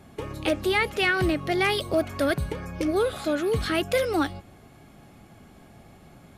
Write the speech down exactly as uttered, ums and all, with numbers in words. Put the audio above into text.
এতিয়া তেওঁ নেপেলাই অ'তত মোৰ সৰু ভাইটিৰ মন